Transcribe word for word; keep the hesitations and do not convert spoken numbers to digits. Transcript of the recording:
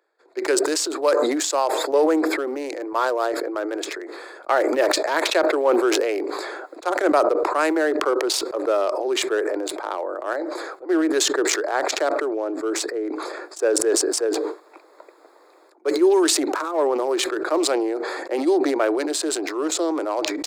because this is what you saw flowing through me in my life and my ministry. All right, next, Acts chapter one, verse eight. I'm talking about the primary purpose of the Holy Spirit and his power, all right? Let me read this scripture. Acts chapter one, verse eight says this. It says, "But you will receive power when the Holy Spirit comes on you, and you will be my witnesses in Jerusalem and all Judea